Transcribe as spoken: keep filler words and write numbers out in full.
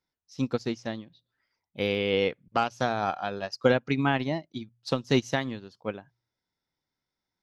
cinco o seis años. Eh, vas a, a la escuela primaria y son seis años de escuela.